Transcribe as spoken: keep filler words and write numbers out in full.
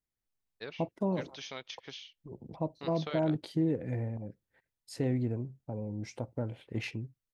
Hatta Yurt dışına çıkış. Hı, hatta söyle. belki e, sevgilin, hani müstakbel eşin.